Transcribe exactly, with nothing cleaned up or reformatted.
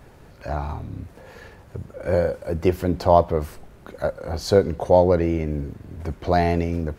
um, a, a different type of, a, a certain quality in the planning, the